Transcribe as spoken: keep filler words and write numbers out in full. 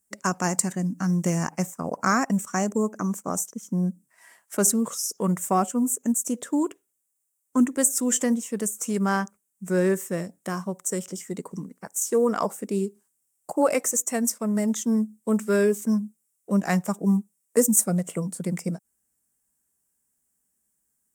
Mitarbeiterin an der F V A in Freiburg am Forstlichen Versuchs- und Forschungsinstitut. Und du bist zuständig für das Thema Wölfe, da hauptsächlich für die Kommunikation, auch für die Koexistenz von Menschen und Wölfen und einfach um Wissensvermittlung zu dem Thema.